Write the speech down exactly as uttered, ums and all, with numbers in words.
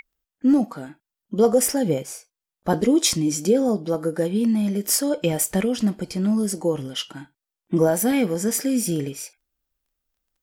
Ну-ка, благословясь. Подручный сделал благоговейное лицо и осторожно потянул из горлышка. Глаза его заслезились.